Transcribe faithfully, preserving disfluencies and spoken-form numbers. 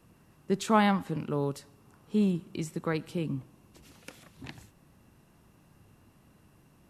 the triumphant Lord. He is the great King.